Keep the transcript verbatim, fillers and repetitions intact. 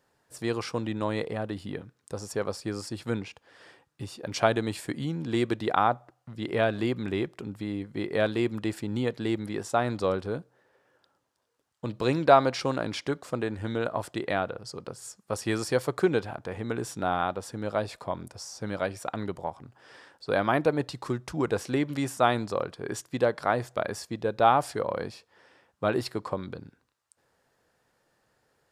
Es wäre schon die neue Erde hier. Das ist ja, was Jesus sich wünscht. Ich entscheide mich für ihn, lebe die Art, wie er Leben lebt und wie, wie er Leben definiert, Leben, wie es sein sollte, und bringe damit schon ein Stück von dem Himmel auf die Erde. So das, was Jesus ja verkündet hat. Der Himmel ist nah, das Himmelreich kommt, das Himmelreich ist angebrochen. So, er meint damit die Kultur, das Leben, wie es sein sollte, ist wieder greifbar, ist wieder da für euch, weil ich gekommen bin.